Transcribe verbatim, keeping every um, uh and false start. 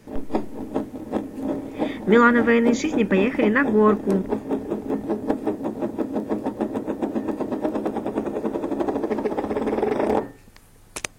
Милана в военной жизни поехали на горку.